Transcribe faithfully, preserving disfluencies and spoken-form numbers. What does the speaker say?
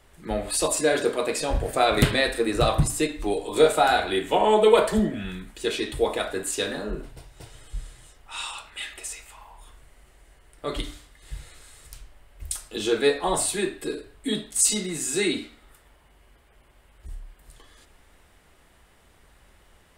mon sortilège de protection pour faire les maîtres des arts mystiques, pour refaire les vents de Watoum. Piocher trois cartes additionnelles. Ah, oh, même que c'est fort. Ok. Je vais ensuite utiliser